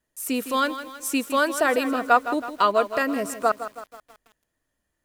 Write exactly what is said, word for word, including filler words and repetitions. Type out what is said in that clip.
Chiffon chiffon sari म्हाका खूब आवडटा न्हेसपाक.